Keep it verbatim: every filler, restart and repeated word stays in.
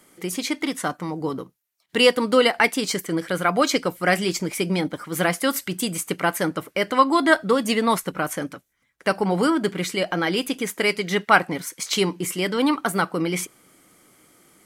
две тысячи тридцатому году. При этом доля отечественных разработчиков в различных сегментах возрастет с пятидесяти процентов этого года до девяноста процентов. К такому выводу пришли аналитики Strategy Partners, с чьим исследованием ознакомились